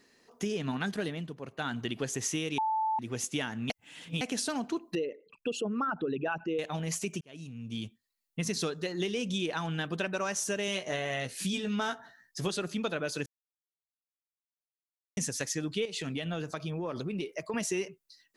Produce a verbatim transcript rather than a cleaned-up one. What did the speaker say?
tema, un altro elemento portante di queste serie di questi anni è che sono tutte, tutto sommato, legate a un'estetica indie. Nel senso, de- le leghi a un... potrebbero essere eh, film, se fossero film potrebbero essere Sex Education, The End of the Fucking World, quindi è come se